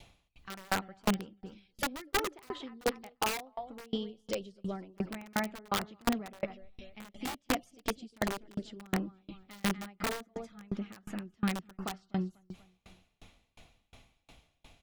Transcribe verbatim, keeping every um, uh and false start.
our opportunity. So we're going to actually look at all three stages of learning, the grammar, the logic, and the rhetoric, and a few tips to get you started with each one. And my goal is the time to have some time for questions.